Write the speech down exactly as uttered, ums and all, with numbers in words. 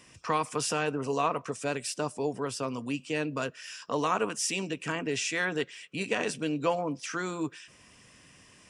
prophesied. There was a lot of prophetic stuff over us on the weekend, but a lot of it seemed to kind of share that you guys been going through